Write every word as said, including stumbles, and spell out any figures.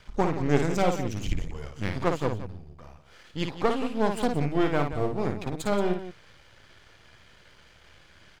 특권을 국내에서 행사할 수 있는 조직이 된 거예요. 네. 국가수사본부가. 이 국가수사본부에 대한 법은 경찰